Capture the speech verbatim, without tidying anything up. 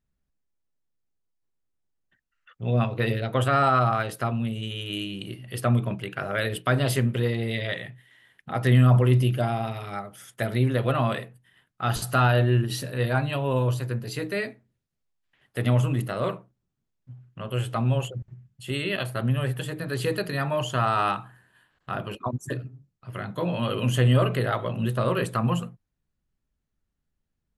Bueno, que la cosa está muy, está muy complicada. A ver, España siempre ha tenido una política terrible. Bueno, eh, hasta el, el año setenta y siete teníamos un dictador. Nosotros estamos, sí, hasta mil novecientos setenta y siete teníamos a, a, pues, a un, se- a Franco, un señor que era bueno, un dictador. Estamos